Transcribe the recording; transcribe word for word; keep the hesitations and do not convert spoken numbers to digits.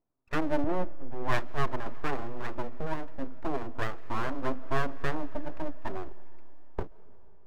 Underneath the cabinet frame was a huge display platform which had things to the instruments.